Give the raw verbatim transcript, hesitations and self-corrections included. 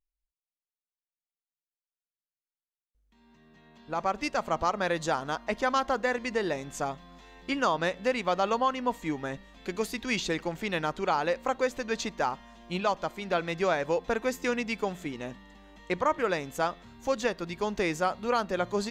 La partita fra Parma e Reggiana è chiamata Derby dell'Enza. Il nome deriva dall'omonimo fiume, che costituisce il confine naturale fra queste due città, in lotta fin dal Medioevo per questioni di confine. E proprio l'Enza fu oggetto di contesa durante la cosiddetta